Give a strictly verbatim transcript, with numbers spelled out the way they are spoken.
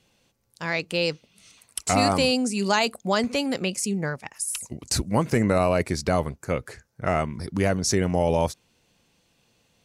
All right, Gabe. Two um, things you like, one thing that makes you nervous. One thing that I like is Dalvin Cook. Um, we haven't seen him all off.